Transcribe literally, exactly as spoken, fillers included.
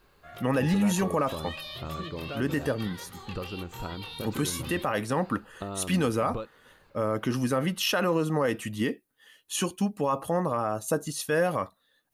Mais on a l'illusion qu'on l'apprend, le déterminisme. On peut citer par exemple Spinoza, euh, que je vous invite chaleureusement à étudier, surtout pour apprendre à satisfaire